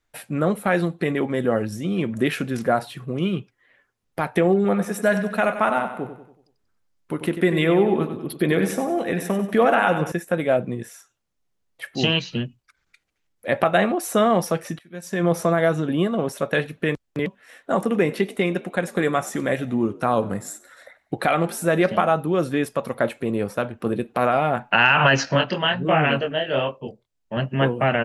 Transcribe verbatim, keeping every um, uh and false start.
não faz um pneu melhorzinho, deixa o desgaste ruim, pra ter uma necessidade do cara parar, pô. Porque pneu, os pneus eles são, eles são piorados, não sei se tá ligado nisso. Tipo, Sim, sim. é pra dar emoção, só que se tivesse emoção na gasolina, ou estratégia de pneu. Não, tudo bem, tinha que ter ainda pro cara escolher macio, médio, duro e tal, mas o cara não precisaria Sim. parar duas vezes pra trocar de pneu, sabe? Poderia parar Ah, mas quanto mais uma. parada, melhor, pô. Quanto mais Pô, parada.